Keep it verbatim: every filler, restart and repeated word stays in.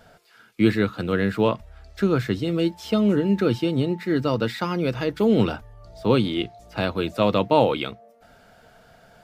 于是很多人说，这是因为羌人这些年制造的杀虐太重了，所以才会遭到报应。